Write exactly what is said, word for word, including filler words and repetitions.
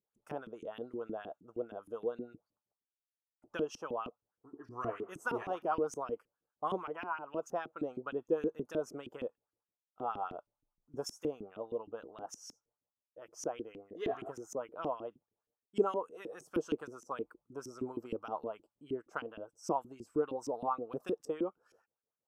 kind of the end when that when that villain does show up. Right. It's not yeah. like I was like, oh my god, what's happening? But it does it does make it uh, the sting a little bit less exciting. Yeah. Because it's like, oh, I, you know, especially because it's like this is a movie about like you're trying to solve these riddles along with it too.